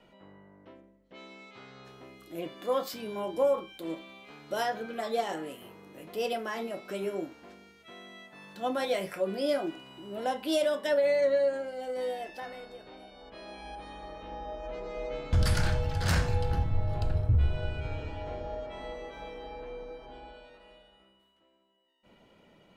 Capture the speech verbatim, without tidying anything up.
El próximo gordo va a darme una llave, que tiene más años que yo. Toma ya, hijo mío, no la quiero que me...